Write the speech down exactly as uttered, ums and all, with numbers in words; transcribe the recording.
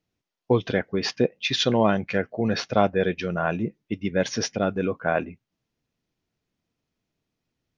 Oltre a queste ci sono anche alcune strade regionali e diverse strade locali.